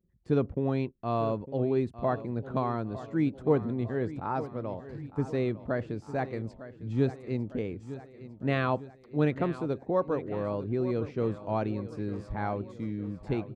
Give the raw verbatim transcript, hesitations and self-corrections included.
to the point of always parking the car on the street toward the nearest hospital to save precious seconds just in case. Now, when it comes to the corporate world, Helios shows audiences how to take